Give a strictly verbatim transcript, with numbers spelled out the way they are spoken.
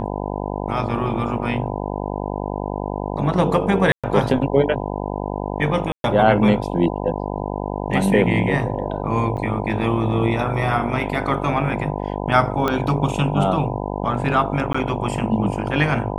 हाँ जरूर जरूर भाई। तो मतलब कब पेपर है आपका? क्वेश्चन वगैरह पेपर कब है आपका यार पेपर? नेक्स्ट वीक है। नेक्स्ट मंडे वीक है मंडे क्या? को है यार। ओके ओके, जरूर जरूर यार। मैं मैं क्या करता हूँ मालूम है क्या? मैं आपको एक दो क्वेश्चन पूछता हाँ। हूँ और फिर आप मेरे को एक दो क्वेश्चन हम्म, पूछो, चलेगा ना?